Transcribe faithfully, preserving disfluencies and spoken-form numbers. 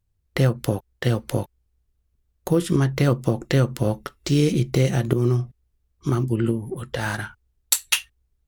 te opok te opok. Koc ma te opok te opok tye i te adunu ma bulu otara.